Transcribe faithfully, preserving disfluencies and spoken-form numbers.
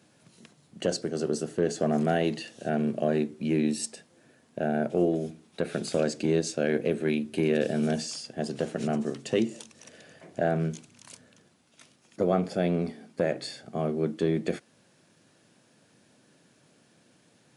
just because it was the first one I made, um, I used uh, all different size gears, so every gear in this has a different number of teeth. Um, the one thing that I would do different